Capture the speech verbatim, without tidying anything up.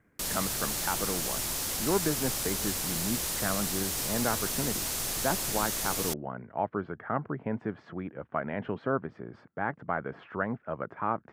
comes from Capital One. Your business faces unique challenges and opportunities. That's why Capital One offers a comprehensive suite of financial services backed by the strength of a top